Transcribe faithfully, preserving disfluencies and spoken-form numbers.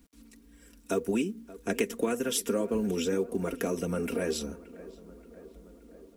Avui, aquest quadre es troba al Museu Comarcal de Manresa.